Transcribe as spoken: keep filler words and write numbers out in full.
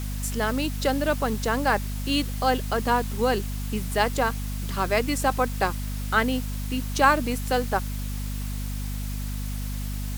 इस्लामी चंद्र पंचांगांत ईद अल अधा धुअल हिज्जाच्या धाव्या दिसा पडटा आनी ती चार दीस चलता.